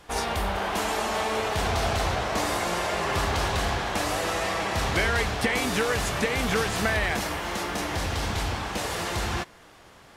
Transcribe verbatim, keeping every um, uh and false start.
Very dangerous, dangerous man.